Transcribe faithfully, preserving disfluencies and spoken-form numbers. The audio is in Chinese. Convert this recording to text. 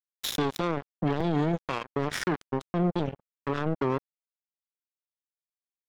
此作源于法国世俗孙膑弗兰德。